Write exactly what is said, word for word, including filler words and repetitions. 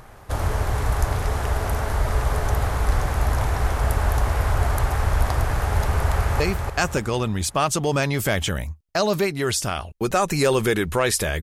Safe, ethical, and responsible manufacturing. Elevate your style without the elevated price tag